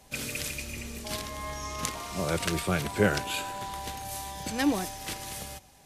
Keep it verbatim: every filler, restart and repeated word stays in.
Well, after we find your parents. And then what?